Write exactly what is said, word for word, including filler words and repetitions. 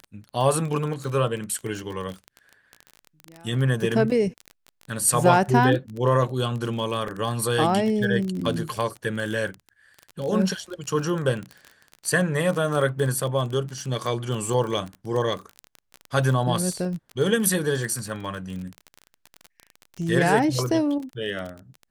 Ağzım burnumu kırdılar benim psikolojik olarak. Ya Yemin e ederim. tabii Yani sabah zaten böyle vurarak uyandırmalar, ranzaya giderek hadi ay kalk demeler. Ya on üç öf. yaşında bir çocuğum ben. Sen neye dayanarak beni sabahın dört buçuğunda kaldırıyorsun zorla, vurarak. Hadi Evet, namaz. evet. Böyle mi sevdireceksin sen bana dini? Ya Gerizekalı işte bir bu kitle ya.